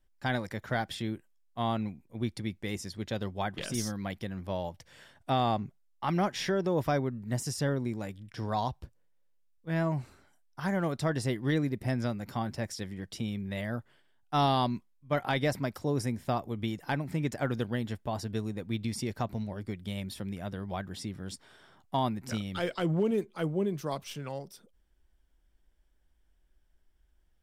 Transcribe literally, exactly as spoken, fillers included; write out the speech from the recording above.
kind of like a crapshoot on a week-to-week basis, which other wide receiver yes. might get involved. Um, I'm not sure, though, if I would necessarily like drop. Well, I don't know. It's hard to say. It really depends on the context of your team there. Um, but I guess my closing thought would be, I don't think it's out of the range of possibility that we do see a couple more good games from the other wide receivers on the team. Yeah, I, I wouldn't I wouldn't drop Shenault.